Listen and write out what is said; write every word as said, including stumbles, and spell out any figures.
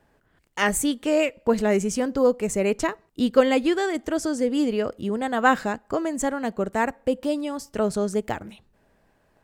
Así que, pues la decisión tuvo que ser hecha y con la ayuda de trozos de vidrio y una navaja comenzaron a cortar pequeños trozos de carne.